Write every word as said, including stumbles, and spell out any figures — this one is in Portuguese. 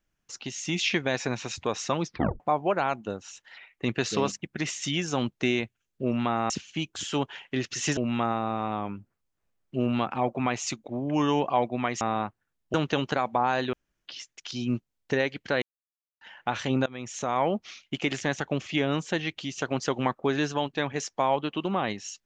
que se estivessem nessa situação estão apavoradas. Tem pessoas Sim. que precisam ter uma fixo, eles precisam uma, uma algo mais seguro, algo mais uh, não ter um trabalho que, que entregue para eles a renda mensal e que eles tenham essa confiança de que se acontecer alguma coisa eles vão ter um respaldo e tudo mais.